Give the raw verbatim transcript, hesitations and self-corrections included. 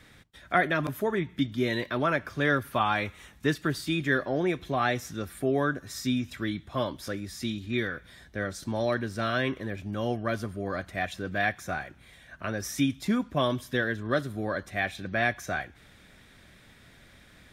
All right, now before we begin, I want to clarify this procedure only applies to the Ford C three pumps like you see here. They're a smaller design and there's no reservoir attached to the backside. On the C two pumps, there is a reservoir attached to the backside.